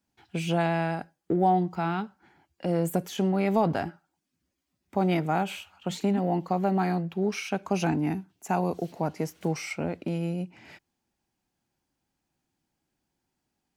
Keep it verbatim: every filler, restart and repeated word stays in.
że łąka zatrzymuje wodę, ponieważ rośliny łąkowe mają dłuższe korzenie, cały układ jest dłuższy i